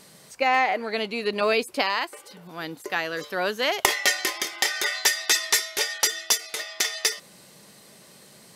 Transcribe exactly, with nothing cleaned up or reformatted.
And we're going to do the noise test when Skylar throws it.